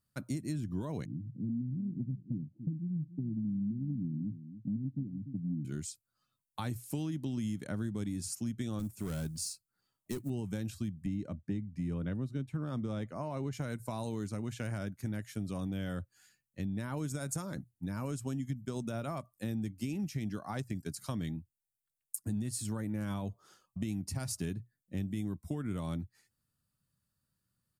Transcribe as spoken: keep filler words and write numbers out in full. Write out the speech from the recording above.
but it is growing. Users. I fully believe everybody is sleeping on Threads. It will eventually be a big deal, and everyone's going to turn around and be like, oh, I wish I had followers. I wish I had connections on there. And now is that time. Now is when you can build that up. And the game changer, I think, that's coming, and this is right now being tested and being reported on,